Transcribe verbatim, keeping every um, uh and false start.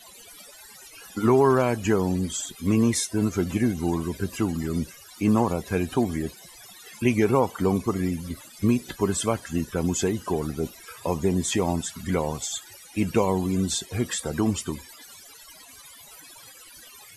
Laura Jones, ministern för gruvor och petroleum i norra territoriet, ligger raklång på rygg mitt på det svartvita mosaikgolvet av venetianskt glas i Darwins högsta domstol.